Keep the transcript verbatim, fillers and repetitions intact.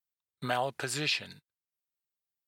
Malposition.